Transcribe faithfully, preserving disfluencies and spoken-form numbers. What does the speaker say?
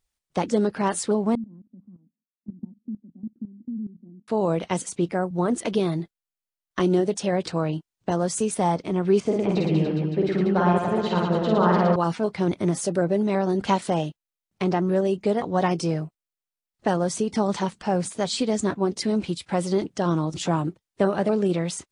that Democrats will win forward as Speaker once again. I know the territory, Pelosi said in a recent interview between bites of a chocolate gelato waffle cone in a suburban Maryland cafe. And I'm really good at what I do. Pelosi told HuffPost that she does not want to impeach President Donald Trump, though other leaders,